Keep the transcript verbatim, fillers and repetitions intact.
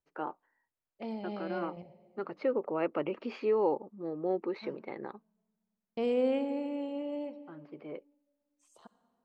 か。えだから、え、なんか中国はやっぱ歴史をもう猛プッシュみはい。たいなええ、感じで。